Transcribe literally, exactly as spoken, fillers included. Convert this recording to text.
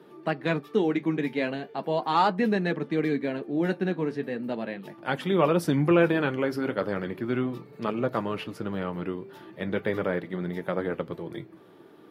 തകർത്ത് ഓടിക്കൊണ്ടിരിക്കുകയാണ്. അപ്പോൾ ആദ്യം തന്നെ പൃഥ്വിയോട് ചോദിക്കുകയാണ്, ഊഴത്തിനെ കുറിച്ചിട്ട് എന്താ പറയണ്ടേ? ആക്ച്വലി വളരെ സിമ്പിൾ ആയിട്ട് ഞാൻ അനലൈസ് ചെയ്തൊരു കഥയാണ്. എനിക്കിതൊരു നല്ല കമേഴ്ഷ്യൽ സിനിമയാവും, ഒരു എന്റർടൈനർ ആയിരിക്കും എന്ന് എനിക്ക് കഥ കേട്ടപ്പോൾ തോന്നി.